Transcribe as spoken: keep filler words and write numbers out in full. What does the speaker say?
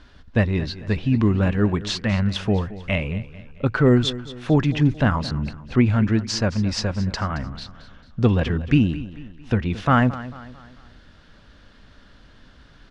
that is, the Hebrew letter which stands for A, occurs forty-two thousand three hundred seventy-seven times. The letter B, thirty-five